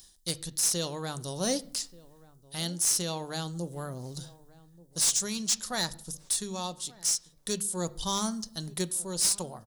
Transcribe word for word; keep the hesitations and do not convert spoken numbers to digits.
It could sail around the lake and sail around the world. A strange craft with two objects, good for a pond and good for a storm.